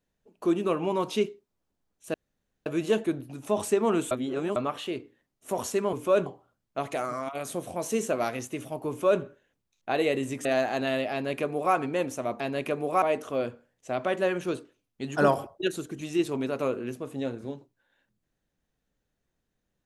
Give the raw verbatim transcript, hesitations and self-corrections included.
connu dans le monde entier. Ça, ça veut dire que forcément le son va marcher. Forcément francophone. Alors qu'un son français, ça va rester francophone. Allez, il y a des ex à, à- à Nakamura, mais même ça va à Nakamura va être, euh, ça va pas être la même chose. Et du coup, pour Alors, finir sur ce que tu disais sur Métal, attends, laisse-moi finir une seconde.